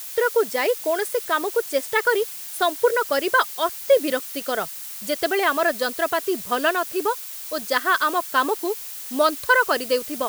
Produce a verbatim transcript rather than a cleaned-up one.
କ୍ଷେତ୍ରକୁ ଯାଇ କୌଣସି କାମକୁ ଚେଷ୍ଟା କରି ସମ୍ପୂର୍ଣ୍ଣ କରିବା ଅତି ବିରକ୍ତିକର, ଯେତେବେଳେ ଆମର ଯନ୍ତ୍ରପାତି ଭଲ ନଥିବ ଓ ଯାହା ଆମ କାମକୁ ମନ୍ଥର କରିଦେଉଥିବ।